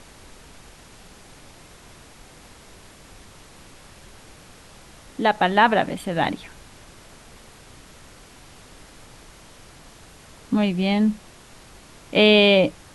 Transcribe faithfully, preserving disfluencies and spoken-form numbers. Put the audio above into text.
La palabra abecedario. Muy bien. Eh,